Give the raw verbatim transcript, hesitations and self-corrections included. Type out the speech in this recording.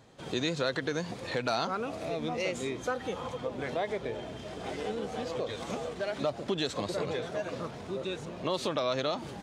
ఇది రాకెట్, ఇది హెడా పూజ చేసుకుని వస్తాను. నువ్వు వస్తుంటావా హీరో?